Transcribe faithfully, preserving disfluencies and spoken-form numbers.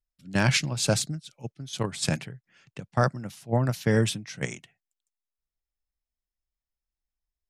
National Assessments Open Source Center, Department of Foreign Affairs and Trade.